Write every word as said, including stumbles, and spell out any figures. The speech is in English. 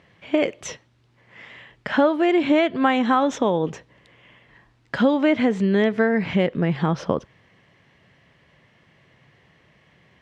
hit. COVID hit my household. COVID has never hit my household.